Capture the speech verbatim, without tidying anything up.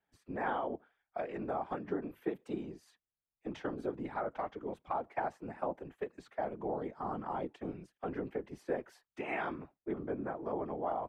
now uh, in the one hundred fifties in terms of the How to Talk to Girls podcast in the health and fitness category on iTunes, one hundred fifty-six. Damn, we haven't been that low in a while.